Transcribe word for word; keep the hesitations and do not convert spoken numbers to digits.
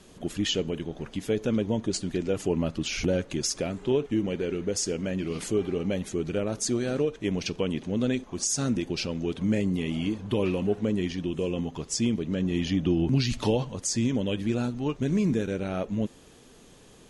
Akkor frissebb vagyok, akkor kifejtem, meg van köztünk egy református lelkész kántor, ő majd erről beszél mennyről, földről, menny-föld relációjáról. Én most csak annyit mondanék, hogy szándékosan volt mennyei dallamok, mennyei zsidó dallamok a cím, vagy mennyei zsidó muzsika a cím a nagyvilágból, mert mindenre rá mond